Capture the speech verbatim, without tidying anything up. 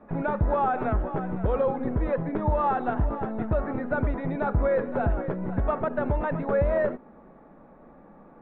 Tunakwana olo unisiye sini wala isozi nizambili ninakweza sipapata monga ndiwe Yesu